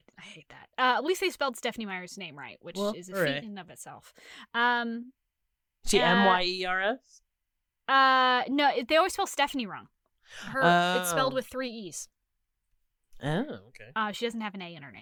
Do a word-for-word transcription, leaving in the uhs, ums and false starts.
I hate that. Uh, at least they spelled Stephenie Meyer's name right, which well, is a feat right. in and of itself. Um, she uh, M Y E R S? Uh, no, they always spell Stephanie wrong. Her oh. It's spelled with three E's. Oh, okay. Uh, she doesn't have an A in her name.